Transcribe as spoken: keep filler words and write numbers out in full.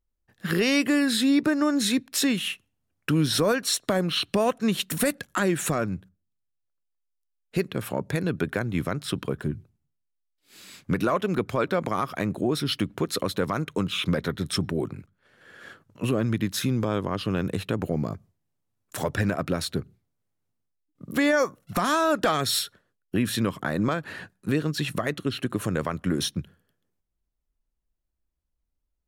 Regel siebenundsiebzig. Du sollst beim Sport nicht wetteifern. Hinter Frau Penne begann die Wand zu bröckeln. Mit lautem Gepolter brach ein großes Stück Putz aus der Wand und schmetterte zu Boden. So ein Medizinball war schon ein echter Brummer. Frau Penne erblasste. »Wer war das?« rief sie noch einmal, während sich weitere Stücke von der Wand lösten.